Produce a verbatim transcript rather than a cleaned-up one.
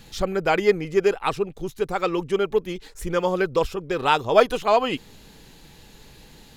সামনে দাঁড়িয়ে নিজেদের আসন খুঁজতে থাকা লোকজনের প্রতি সিনেমা হলের দর্শকদের রাগ হওয়াই তো স্বাভাবিক।